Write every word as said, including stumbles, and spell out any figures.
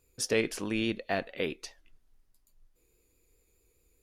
States lead at eight.